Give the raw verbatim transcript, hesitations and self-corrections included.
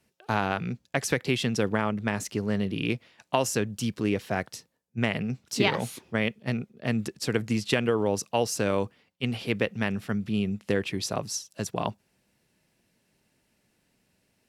um, expectations around masculinity also deeply affect men too, yes. right? And and sort of these gender roles also inhibit men from being their true selves as well.